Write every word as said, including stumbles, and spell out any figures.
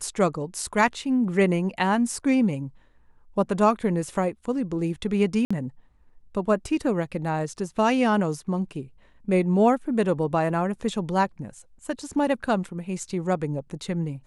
struggled, scratching, grinning, and screaming, what the doctor in his fright fully believed to be a demon, but what Tito recognized as Vaiano's monkey, made more formidable by an artificial blackness, such as might have come from a hasty rubbing up the chimney.